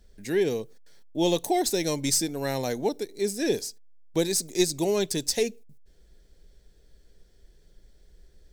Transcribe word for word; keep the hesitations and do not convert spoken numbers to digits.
drill. Well, of course they're gonna be sitting around like, what the, is this? But it's it's going to take